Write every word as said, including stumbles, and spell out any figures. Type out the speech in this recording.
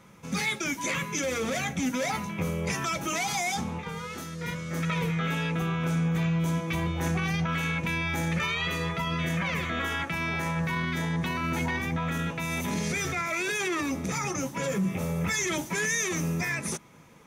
Baby, got me rocking up in my blood. Be my little pony, baby. Be your big fat